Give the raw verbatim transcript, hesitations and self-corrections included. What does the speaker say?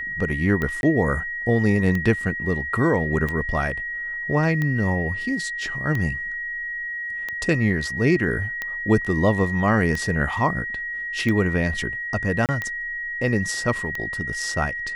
But a year before, only an indifferent little girl would have replied, "Why, no, he is charming." Ten years later, with the love of Marius in her heart, she would have answered, "A pedant, and insufferable to the sight."